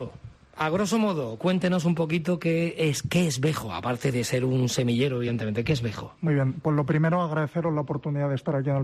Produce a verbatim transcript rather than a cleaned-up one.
A grosso modo, cuéntenos un poquito qué es, qué es Vejo, aparte de ser un semillero, evidentemente. ¿Qué es Vejo? Muy bien, pues lo primero, agradeceros la oportunidad de estar aquí en el